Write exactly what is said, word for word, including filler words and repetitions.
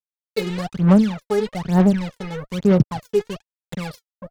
El matrimonio fue enterrado en el cementerio Pacific Crest